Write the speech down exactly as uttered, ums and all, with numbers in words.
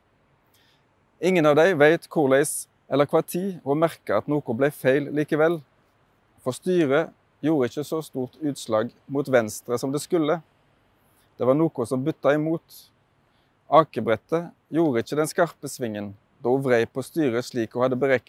Ingen av dem vet hvordan eller hva tid å merke at noe ble feil likevel, for styret gjorde ikke så stort utslag mot venstre som det skulle. Det var noe som bytta imot. Akebrettet gjorde ikke den skarpe svingen, da hun vrei på styret slik hun hadde beregnet.